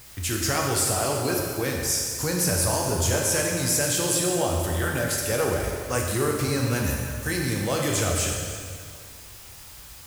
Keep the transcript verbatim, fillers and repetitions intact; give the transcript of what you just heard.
It's your travel style with Quince. Quince has all the jet-setting essentials you'll want for your next getaway, like European linen, premium luggage option,